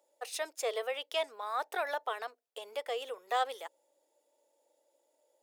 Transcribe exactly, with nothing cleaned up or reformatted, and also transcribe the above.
വർഷം ചെലവഴിക്കാൻ മാത്രമുള്ള പണം എന്റെ കയ്യിൽ ഉണ്ടാവില്ല.